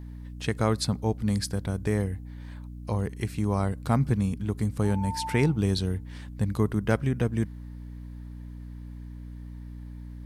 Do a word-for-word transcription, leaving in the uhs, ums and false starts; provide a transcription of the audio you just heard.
check out some openings that are there. Or if you are a company looking for your next trailblazer, then go to w w w